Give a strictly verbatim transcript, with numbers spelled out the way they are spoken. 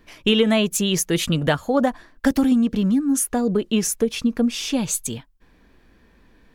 или найти источник дохода, который непременно стал бы источником счастья.